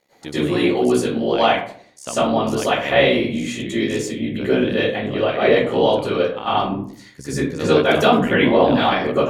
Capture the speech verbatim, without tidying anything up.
or was it more like someone was like, hey, you should do this and you'd be good at it, and you're like, oh yeah, cool, I'll do it. Um, because they've done pretty well now. They've got